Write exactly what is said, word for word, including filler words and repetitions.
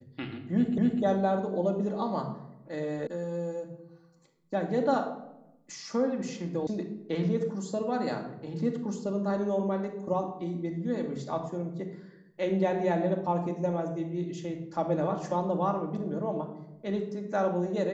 Hı hı. Büyük büyük yerlerde olabilir ama e, e, ya ya da şöyle bir şey de olur. Şimdi ehliyet kursları var ya abi. Ehliyet kurslarında hani normalde kural e- veriliyor ya, böyle işte atıyorum ki engelli yerlere park edilemez diye bir şey tabela var. Şu anda var mı bilmiyorum ama elektrikli arabalı yere